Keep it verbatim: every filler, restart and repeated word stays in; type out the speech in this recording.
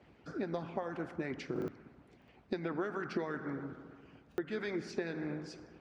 in the heart of nature, in the River Jordan, forgiving sins